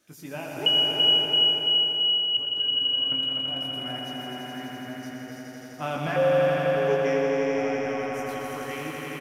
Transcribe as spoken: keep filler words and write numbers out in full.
To see that. But then kind of pass it to Max. Uh, Max.